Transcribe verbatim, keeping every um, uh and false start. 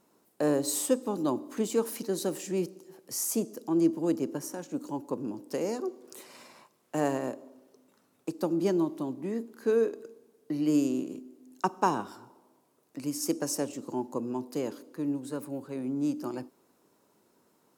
Euh, cependant, plusieurs philosophes juifs citent en hébreu des passages du grand commentaire, euh, étant bien entendu que, les, à part les, ces passages du grand commentaire que nous avons réunis dans la